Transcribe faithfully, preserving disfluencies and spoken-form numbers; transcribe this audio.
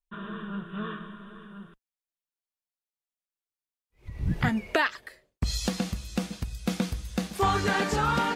And back. Fortnite.